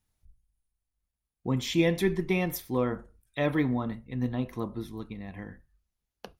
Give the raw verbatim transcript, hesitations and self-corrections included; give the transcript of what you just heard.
When she entered the dance floor, everyone in the nightclub was looking at her.